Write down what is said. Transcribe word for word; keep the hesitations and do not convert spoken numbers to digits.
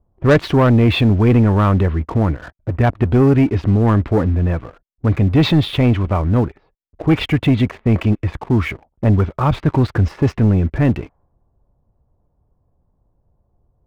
Threats to our nation waiting around every corner. Adaptability is more important than ever. When conditions change without notice, quick strategic thinking is crucial. And with obstacles consistently impending,